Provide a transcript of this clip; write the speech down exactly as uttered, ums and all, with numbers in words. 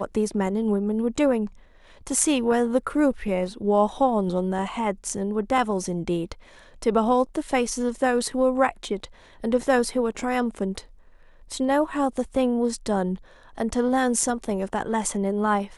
what these men and women were doing, to see whether the croupiers wore horns on their heads and were devils indeed, to behold the faces of those who were wretched and of those who were triumphant, to know how the thing was done, and to learn something of that lesson in life.